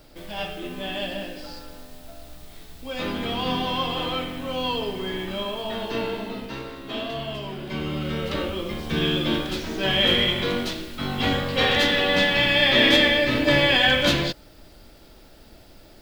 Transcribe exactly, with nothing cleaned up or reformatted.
Happiness when you're growing old, the world still is the same. You can never